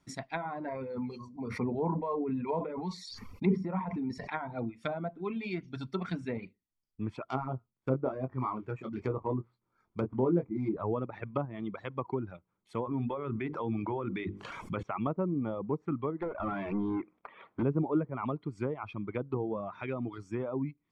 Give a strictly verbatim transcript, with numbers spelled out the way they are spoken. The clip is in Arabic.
مسقعه انا م- في الغربه والوضع، بص نفسي راحت للمسقعه قوي، فما تقول لي بتطبخ ازاي؟ مسقعه؟ تصدق يا اخي ما عملتهاش قبل كده خالص. بس بقول لك ايه، هو انا بحبها يعني بحب اكلها سواء من بره البيت او من جوه البيت. بس عامه بص البرجر انا يعني لازم اقول لك انا عملته ازاي عشان بجد هو حاجه مغذيه قوي.